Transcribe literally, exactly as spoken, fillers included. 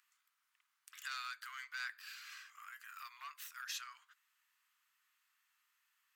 uh, going back like a month or so.